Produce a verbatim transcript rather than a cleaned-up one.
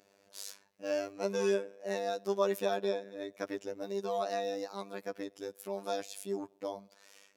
Men nu, då var det fjärde kapitlet, men idag är jag i andra kapitlet från vers fjorton